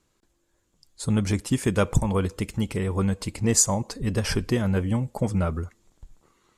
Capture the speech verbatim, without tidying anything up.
Son objectif est d'apprendre les techniques aéronautiques naissantes et d'acheter un avion convenable.